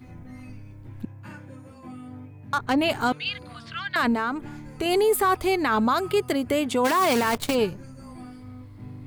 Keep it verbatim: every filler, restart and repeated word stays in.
અને અમીર ખુસરોના નામ તેની સાથે નામાંકિત રીતે જોડાયેલા છે.